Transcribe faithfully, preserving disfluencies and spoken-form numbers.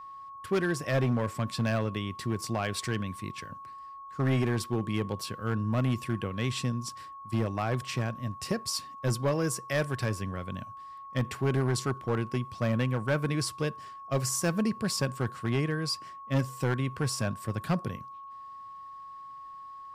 Twitter's adding more functionality to its live streaming feature. Creators will be able to earn money through donations, via live chat and tips, as well as advertising revenue. And Twitter is reportedly planning a revenue split of seventy percent for creators and thirty percent for the company.